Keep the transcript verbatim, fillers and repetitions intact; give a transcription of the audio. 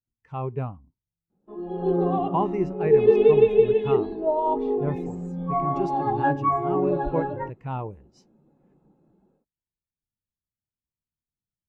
cow dung. All these items come from the cow. Therefore, we can just imagine how important the cow is.